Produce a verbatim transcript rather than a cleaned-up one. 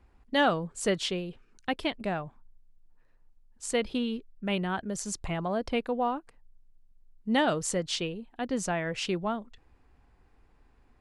"No," said she, "I can't go." Said he, "May not Missus Pamela take a walk?" "No," said she, "I desire she won't."